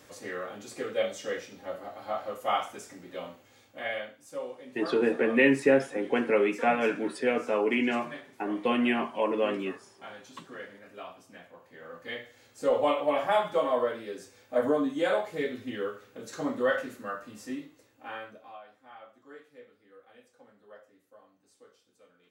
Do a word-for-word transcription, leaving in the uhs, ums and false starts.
here and just give a demonstration how, how, how fast this can be done. En sus dependencias se encuentra ubicado el Museo Taurino Antonio Ordóñez. So what, what I have done already is I've run the yellow cable here, and it's coming directly from our P C, and I have the grey cable here, and it's coming directly from the switch that's underneath.